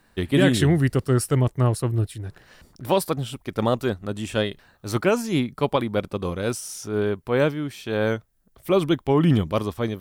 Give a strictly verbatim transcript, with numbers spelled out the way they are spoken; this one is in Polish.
Kiedy Jak się mówi, to to jest temat na osobny odcinek. Dwa ostatnie szybkie tematy na dzisiaj. Z okazji Copa Libertadores y, pojawił się flashback Paulinho, bardzo fajnie